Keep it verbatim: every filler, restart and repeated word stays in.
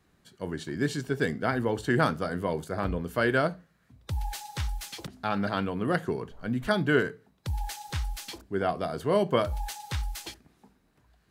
Obviously, this is the thing. That involves two hands. That involves the hand on the fader and the hand on the record. And you can do it without that as well, but